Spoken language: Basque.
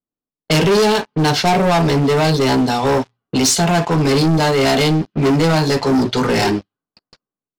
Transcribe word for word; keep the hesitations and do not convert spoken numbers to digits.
Herria Nafarroa mendebaldean dago, Lizarrako merindadearen mendebaldeko muturrean.